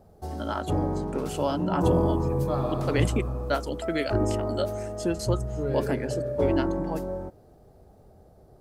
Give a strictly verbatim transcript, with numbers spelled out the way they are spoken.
的那种，比如说那种不特别挺那种推背感强的，所以说我感觉是对于男同胞。